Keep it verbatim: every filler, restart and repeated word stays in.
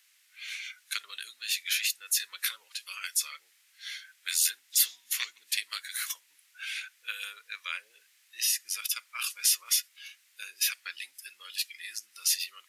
könnte man irgendwelche Geschichten erzählen, man kann aber auch die Wahrheit sagen. Wir sind zum folgenden Thema gekommen, äh, weil ich gesagt habe, ach, weißt du was, äh, ich habe bei LinkedIn neulich gelesen, dass sich jemand